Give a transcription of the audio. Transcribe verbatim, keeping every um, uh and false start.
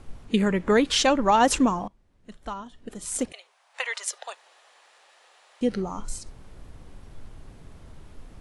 He heard a great shout arise from all, and thought with a sickening, bitter disappointment he had lost.